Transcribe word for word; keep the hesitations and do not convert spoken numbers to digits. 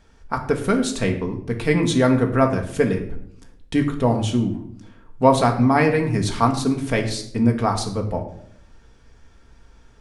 At the first table, the king's younger brother, Philip, Duc d'Anjou, was admiring his handsome face in the glass of a bottle.